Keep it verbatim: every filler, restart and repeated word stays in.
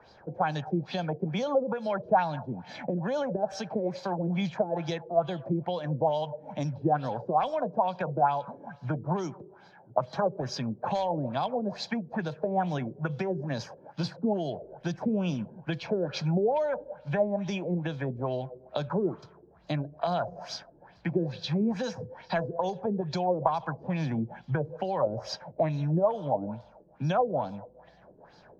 or trying to teach them, it can be a little bit more challenging. And really, that's the case for when you try to get other people involved in general. So I want to talk about the group of purpose and calling. I want to speak to the family, the business, the school, the team, the church, more than the individual, a group, and us. Because Jesus has opened the door of opportunity before us, and no one, no one